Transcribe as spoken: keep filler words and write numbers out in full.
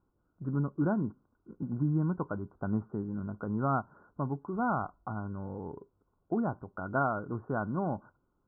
自分の裏に ディーエム とかで来たメッセージの中には、まあ、僕はあの親とかがロシアの